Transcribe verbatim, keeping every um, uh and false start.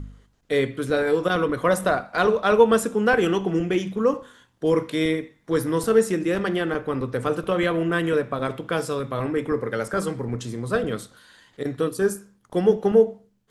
Eh, pues la deuda a lo mejor hasta algo, algo más secundario, ¿no? Como un vehículo, porque pues no sabes si el día de mañana, cuando te falte todavía un año de pagar tu casa o de pagar un vehículo, porque las casas son por muchísimos años. Entonces, ¿cómo, cómo?